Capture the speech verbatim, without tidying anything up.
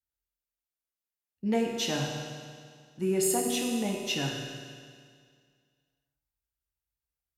Nature, the essential nature.